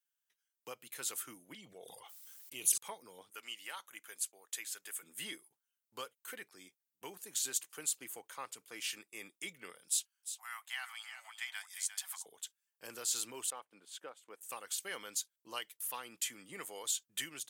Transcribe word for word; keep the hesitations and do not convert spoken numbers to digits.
But because of who we were, in partner, the mediocrity principle takes a different view. But critically, both exist principally for contemplation in ignorance, where gathering more data is difficult, and thus is most often discussed with thought experiments like Fine-Tuned Universe, Doomsday